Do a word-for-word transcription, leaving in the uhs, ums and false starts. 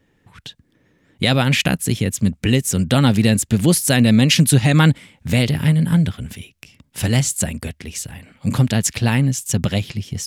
Ja, aber anstatt sich jetzt mit Blitz und Donner wieder ins Bewusstsein der Menschen zu hämmern, wählt er einen anderen Weg, verlässt sein Göttlichsein und kommt als kleines, zerbrechliches